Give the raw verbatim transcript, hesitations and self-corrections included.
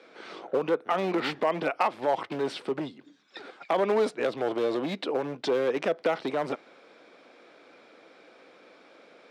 Und das angespannte Abwarten ist vorbei. Aber nun ist erstmal wer so weit und äh, ich hab gedacht, die ganze